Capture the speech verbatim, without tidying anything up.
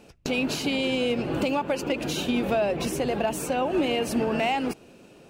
A gente tem uma perspectiva de celebração mesmo, né?